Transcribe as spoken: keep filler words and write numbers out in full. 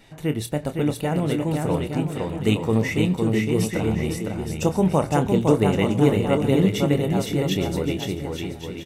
rispetto a quello che hanno nei confronti dei conoscenti o degli estranei. Ciò comporta anche il dovere di dire le proprie amici verità spiacevoli.